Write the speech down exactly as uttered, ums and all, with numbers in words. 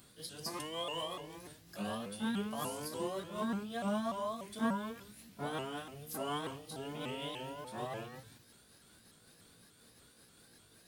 是错，各具宝所荣耀中，万方之民众。